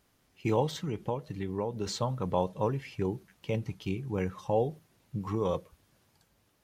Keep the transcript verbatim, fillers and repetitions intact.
He also reportedly wrote the song about Olive Hill, Kentucky where Hall grew up.